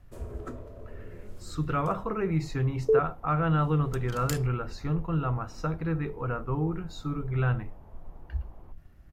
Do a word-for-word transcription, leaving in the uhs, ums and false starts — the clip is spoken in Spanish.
Su trabajo revisionista ha ganado notoriedad en relación con la masacre de Oradour-sur-Glane.